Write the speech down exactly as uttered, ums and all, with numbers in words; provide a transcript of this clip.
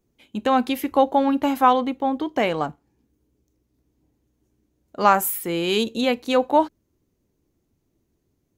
Então, aqui ficou com um intervalo de ponto tela. Lacei e aqui eu cortei.